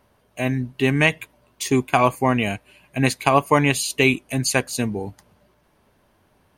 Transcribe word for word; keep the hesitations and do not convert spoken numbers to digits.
Endemic to California, and is California's state insect symbol.